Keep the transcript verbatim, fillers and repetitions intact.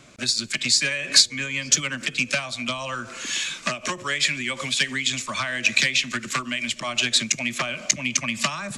This is a fifty-six million two hundred fifty thousand dollars uh, appropriation to the Oklahoma State Regions for higher education for deferred maintenance projects in twenty twenty-five.